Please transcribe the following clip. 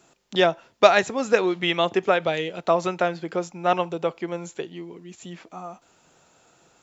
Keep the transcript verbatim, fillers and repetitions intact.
Yeah, but I suppose that would be multiplied by a thousand times because none of the documents that you will receive are